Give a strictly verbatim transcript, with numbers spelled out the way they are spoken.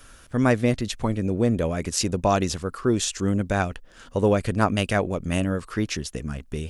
From my vantage point in the window, I could see the bodies of her crew strewn about, although I could not make out what manner of creatures they might be.